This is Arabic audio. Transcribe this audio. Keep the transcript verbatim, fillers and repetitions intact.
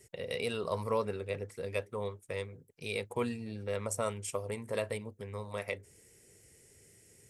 ايه الامراض اللي جات جات لهم، فاهم؟ إيه كل مثلا شهرين ثلاثه يموت منهم واحد.